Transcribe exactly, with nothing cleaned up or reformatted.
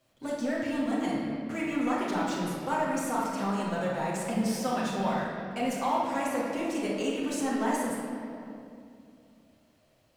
Like European linen, premium luggage options, buttery soft Italian leather bags, and so much more. And it's all priced at fifty to eighty percent less.